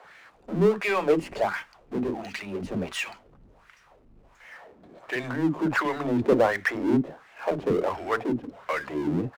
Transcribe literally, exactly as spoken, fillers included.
Nu giver Mens klar med det ugentlige intermezzo. Den nye kulturminister var i P et. Han taler hurtigt og længe.